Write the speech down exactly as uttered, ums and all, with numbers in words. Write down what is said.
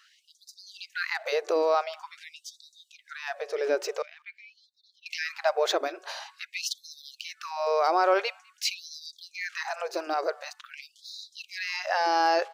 অ্যাপে তো আমি কপি করে নিচ্ছি, অ্যাপে চলে যাচ্ছি। তো অ্যাপে এটা বসাবেন পেস্ট কি, তো আমার অলরেডি ছিল দেখানোর জন্য আবার পেস্ট করি। এবারে